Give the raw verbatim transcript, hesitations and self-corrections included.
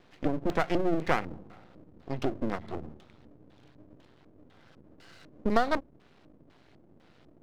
yang kita inginkan untuk menyatu. Semangat